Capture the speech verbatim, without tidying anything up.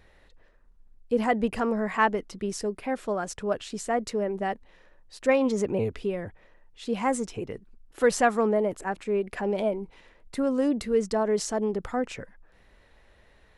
It had become her habit to be so careful as to what she said to him that, strange as it may appear, she hesitated, for several minutes after he had come in, to allude to his daughter's sudden departure.